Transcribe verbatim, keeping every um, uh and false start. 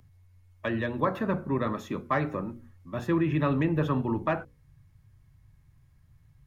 El llenguatge de programació Python va ser originalment desenvolupat